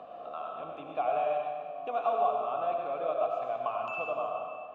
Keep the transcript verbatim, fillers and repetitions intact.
嗱，咁點解咧？因為歐雲眼咧，佢有呢個特性係慢出啊嘛。